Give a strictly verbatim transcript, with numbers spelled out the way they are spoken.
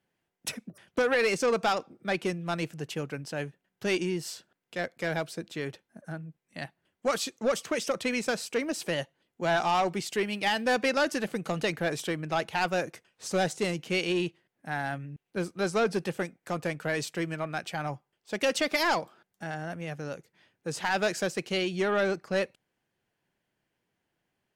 But really, it's all about making money for the children. So please go go help Saint Jude. And yeah, watch watch twitch dot t v slash streamersphere, where I'll be streaming, and there'll be loads of different content creators streaming, like Havoc, Celestia and Kitty. Um, there's there's loads of different content creators streaming on that channel. So go check it out. Uh, let me have a look. There's Havoc, Celestia, Kitty, Euroclip,